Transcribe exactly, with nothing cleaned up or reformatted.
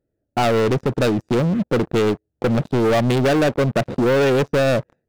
a ver esa tradición, porque como su amiga la contagió de esa